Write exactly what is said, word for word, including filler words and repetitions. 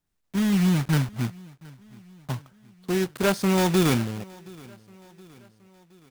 うんうんうんうん。あ、そういうプラスの部分も